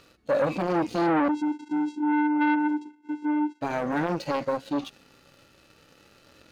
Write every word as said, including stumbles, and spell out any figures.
The opening theme by a round table featured